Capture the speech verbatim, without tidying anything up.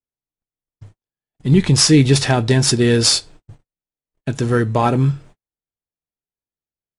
And you can see just how dense it is at the very bottom.